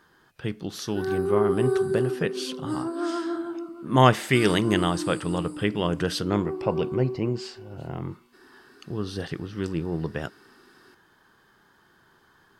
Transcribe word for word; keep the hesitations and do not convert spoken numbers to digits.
people saw the environmental benefits. Uh, my feeling, and I spoke to a lot of people, I addressed a number of public meetings, um, was that it was really all about